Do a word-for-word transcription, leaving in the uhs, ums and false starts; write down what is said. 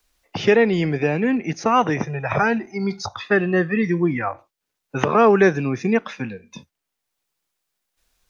Kra n yimdanen ittɣaḍ-iten lḥal imi tteqfalen abrid wiyaḍ, dɣa ula d nutni qeflen-t.